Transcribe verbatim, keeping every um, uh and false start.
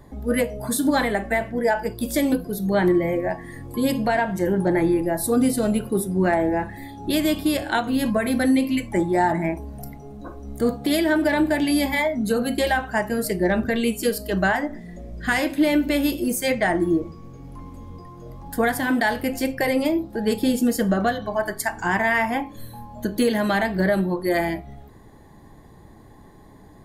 पूरे खुशबू आने लगता है, पूरे आपके किचन में खुशबू आने लगेगा। तो एक बार आप जरूर बनाइएगा, सौंधी सौंधी खुशबू आएगा। ये देखिए अब ये बड़ी बनने के लिए तैयार है। तो तेल हम गरम कर लिए हैं, जो भी तेल आप खाते हैं उसे गरम कर लीजिए। उसके बाद हाई फ्लेम पे ही इसे डालिए। थोड़ा सा हम डाल के चेक करेंगे तो देखिए इसमें से बबल बहुत अच्छा आ रहा है, तो तेल हमारा गरम हो गया है।